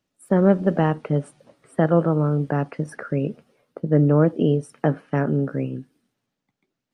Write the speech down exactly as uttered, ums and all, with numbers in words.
Some of the Baptists settled along Baptist Creek to the northeast of Fountain Green.